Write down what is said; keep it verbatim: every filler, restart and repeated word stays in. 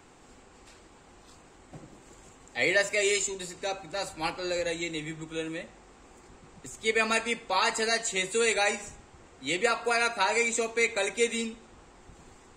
Adidas का ये शू देख सकते हैं आप, कितना स्मार्ट कलर लग रहा है ये नेवी ब्लू कलर में। इसकी भी एमआरपी पांच हजार छह सौ है गाइस। ये भी आपको आएगा खागे की शॉप पे कल के दिन।